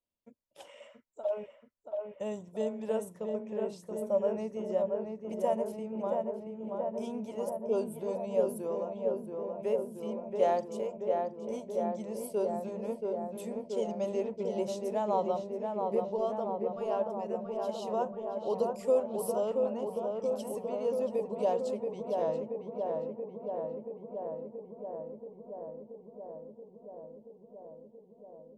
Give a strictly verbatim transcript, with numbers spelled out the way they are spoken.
Evet, benim biraz kafa karıştı. Sana ne diyeceğim? Bir tane film var. İngiliz sözlüğünü yazıyorlar. Ve film gerçek. İlk İngiliz sözlüğünü tüm kelimeleri birleştiren adam. Ve bu adam buna yardım eden bir kişi var. O da kör mü sağır mı ne? İkisi bir yazıyor ve bu gerçek bir hikaye.